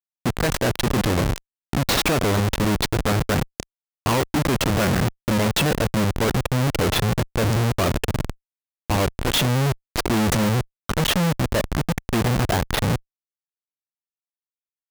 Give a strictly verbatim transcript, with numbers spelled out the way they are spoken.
He pressed up to the door, each struggling to reach the front rank, all eager to learn the nature of the important communication of feminine barbiturating, all pushing, squeezing, crushing with that perfect freedom of action.